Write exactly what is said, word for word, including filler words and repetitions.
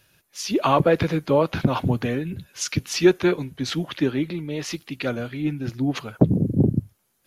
Sie arbeitete dort nach Modellen, skizzierte und besuchte regelmäßig die Galerien des Louvre.